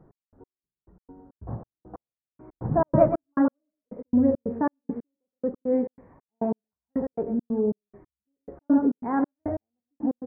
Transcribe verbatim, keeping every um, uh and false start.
So that's my week. It's been really fun to share this with you, and I hope that you will get something out of it. And if you have